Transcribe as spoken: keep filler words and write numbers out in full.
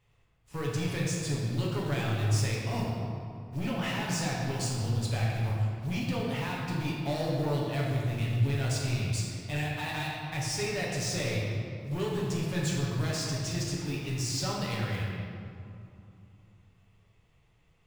For a defense to look around and say, oh, we don't have Zach Wilson holding us back anymore. We don't have to be all-world everything and win us games. And I, I, I say that to say, will the defense regress statistically in some area?